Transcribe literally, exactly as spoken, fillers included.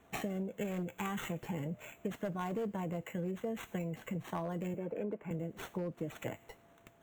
in Asherton is provided by the Carrizo Springs Consolidated Independent School District.